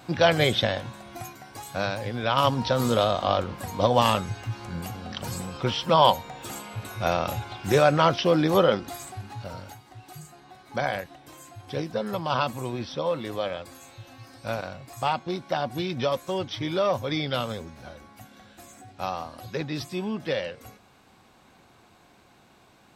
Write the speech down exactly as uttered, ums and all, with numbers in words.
incarnation uh, in Ramchandra or Bhagavan Krishna, uh, they were not so liberal. Uh, but Chaitanya Mahaprabhu is so liberal. Uh, Papi tapi jato chilo hari name uddhar. Uh, they distributed